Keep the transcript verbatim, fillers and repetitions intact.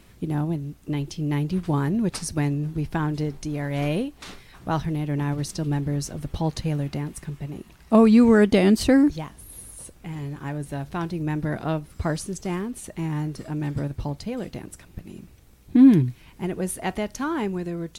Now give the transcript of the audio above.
you know, in nineteen ninety-one, which is when we founded D R A, while Hernando and I were still members of the Paul Taylor Dance Company. Oh, you were a dancer? Yes. And I was a founding member of Parsons Dance and a member of the Paul Taylor Dance Company. Hmm. And it was at that time where there were